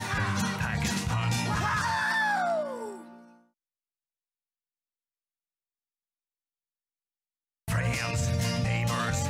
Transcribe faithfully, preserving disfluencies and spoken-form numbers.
Pack and Punch. Friends, neighbors,